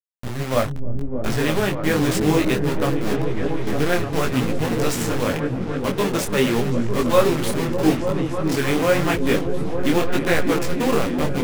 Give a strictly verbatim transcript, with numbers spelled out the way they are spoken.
Заливаем первый слой этого компота, убираем в холодильник, он застывает. Потом достаем, выкладываем в свой круг, заливаем опять. И вот такая процедура